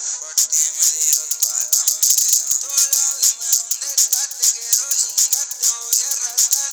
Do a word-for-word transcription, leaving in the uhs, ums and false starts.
Por ti me tiro toda la munición. Tú la dime dónde estás, te quiero chingarte, voy a arrastrar.